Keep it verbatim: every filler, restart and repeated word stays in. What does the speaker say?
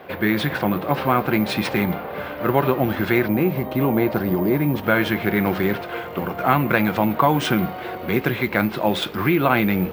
bezig van het afwateringssysteem. Er worden ongeveer negen kilometer rioleringsbuizen gerenoveerd door het aanbrengen van kousen, beter gekend als relining.